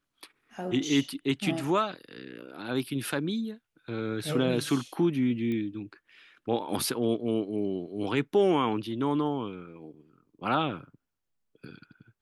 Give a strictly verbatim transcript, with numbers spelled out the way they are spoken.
Ah Et et oui, tu et tu te ouais. vois, heu, avec une famille, heu, sous Et la sous le oui. coup du du donc bon, on sait on on on on répond, hein, on dit: «Non, non, heu, on voilà, heu»